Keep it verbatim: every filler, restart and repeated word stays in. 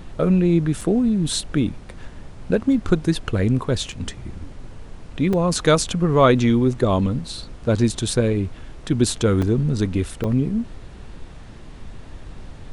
Only before you speak, let me put this plain question to you. Do you ask us to provide you with garments, that is to say, to bestow them as a gift on you?